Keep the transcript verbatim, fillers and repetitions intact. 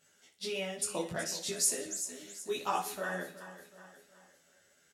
G N cold pressed juices. We offer